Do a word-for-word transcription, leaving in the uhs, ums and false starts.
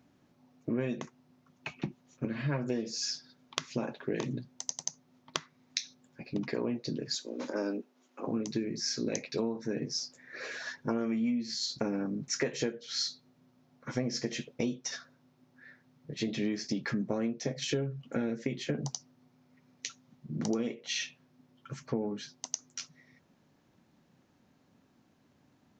we're going to have this flat grid. I can go into this one, and what I want to do is select all of this, and I'm going to use um, SketchUp's, I think it's SketchUp eight, which introduced the combined texture uh, feature, which of course